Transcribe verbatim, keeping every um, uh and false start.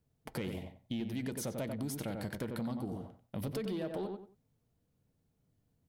Кей, и двигаться так быстро, как только могу. В итоге я пол...